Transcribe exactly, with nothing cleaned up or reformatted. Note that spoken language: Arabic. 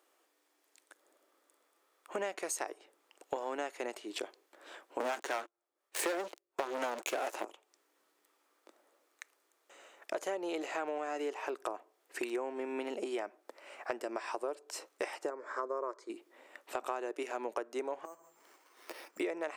هناك سعي وهناك نتيجة، هناك فعل وهناك أثر. أتاني إلهام هذه الحلقة في يوم من الأيام عندما حضرت إحدى محاضراتي، فقال بها مقدمها بأن